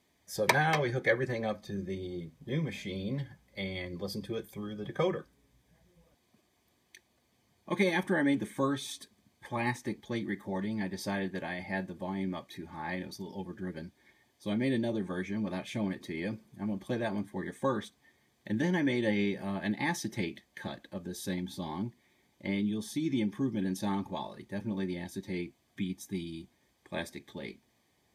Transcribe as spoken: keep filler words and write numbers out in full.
So now we hook everything up to the new machine and listen to it through the decoder. Okay, after I made the first plastic plate recording, I decided that I had the volume up too high and it was a little overdriven. So I made another version without showing it to you. I'm going to play that one for you first. And then I made a uh, an acetate cut of this same song, and you'll see the improvement in sound quality. Definitely the acetate beats the plastic plate.